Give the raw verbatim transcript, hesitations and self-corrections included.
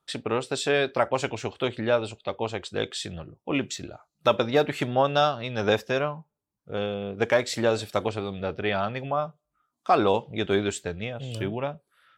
ξεπρόσθεσε τριακόσιες είκοσι οκτώ χιλιάδες οκτακόσια εξήντα έξι σύνολο. Πολύ ψηλά. Τα παιδιά του χειμώνα είναι δεύτερο, δεκαέξι χιλιάδες επτακόσια εβδομήντα τρία άνοιγμα. Καλό για το είδος της ταινίας, yeah. σίγουρα.